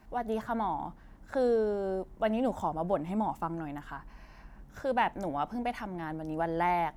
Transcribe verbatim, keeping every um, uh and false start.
สวัสดีค่ะหมอคือวันนี้หนูขอมาบ่นให้หมอฟังหน่อยนะคะคือแบบหนูเพิ่งไปทำงานวันนี้วันแรก